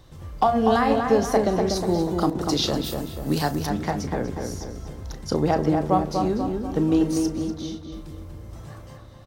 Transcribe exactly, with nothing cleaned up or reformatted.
Unlike the secondary school competition, we have three categories. So we have the impromptu, the main speech,